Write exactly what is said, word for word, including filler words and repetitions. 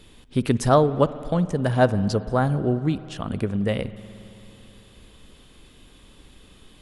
He can tell what point in the heavens a planet will reach on a given day.